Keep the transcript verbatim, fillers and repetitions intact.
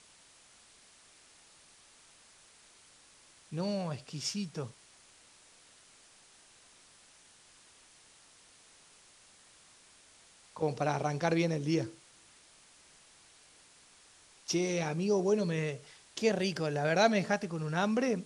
No, exquisito. Como para arrancar bien el día. Che, amigo, bueno, me... qué rico. La verdad me dejaste con un hambre.